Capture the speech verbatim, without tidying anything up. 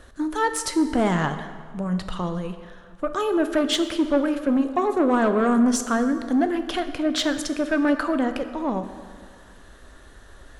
"Now that's too bad," mourned Polly, "for I am afraid she'll keep away from me all the while we're on this island, and then I can't get a chance to give her my kodak at all."